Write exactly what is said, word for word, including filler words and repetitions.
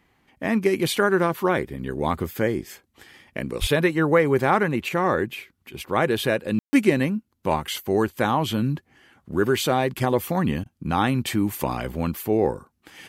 and get you started off right in your walk of faith. And we'll send it your way without any charge. Just write us at A New Beginning, Box four thousand, Riverside, California, nine two five one four.